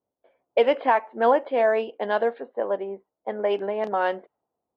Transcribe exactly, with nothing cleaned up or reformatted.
It attacked military and other facilities and laid landmines.